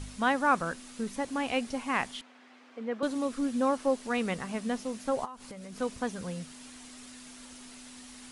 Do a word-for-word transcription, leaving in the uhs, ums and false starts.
my Robert, who set my egg to hatch, in the bosom of whose Norfolk raiment I have nestled so often and so pleasantly.